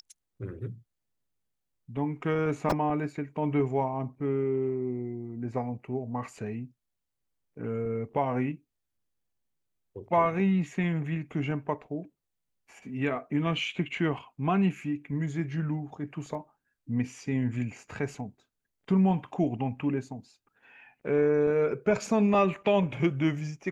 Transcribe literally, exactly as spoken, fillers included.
Mhm. Donc, euh, ça m'a laissé le temps de voir un peu les alentours, Marseille, euh, Paris. Ok. Paris, c'est une ville que j'aime pas trop. Il y a une architecture magnifique, musée du Louvre et tout ça, mais c'est une ville stressante. Tout le monde court dans tous les sens. Euh, personne n'a le temps de, de visiter